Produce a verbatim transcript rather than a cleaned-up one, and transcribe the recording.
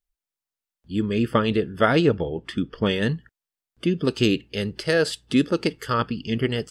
You may find it valuable to plan, duplicate, and test duplicate copy Internet